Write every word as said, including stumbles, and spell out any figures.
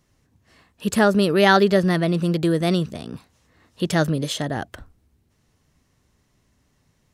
He tells me reality doesn't have anything to do with anything. He tells me to shut up.